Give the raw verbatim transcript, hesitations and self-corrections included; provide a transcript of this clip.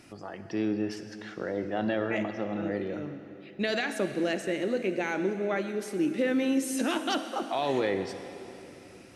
I was like, dude, this is crazy. I never heard myself on the radio. No, that's a blessing. And look at God moving while you asleep. Hear me? So... Always.